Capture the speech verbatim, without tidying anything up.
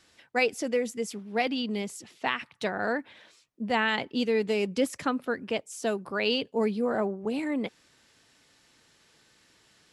right? So there's this readiness factor that either the discomfort gets so great or your awareness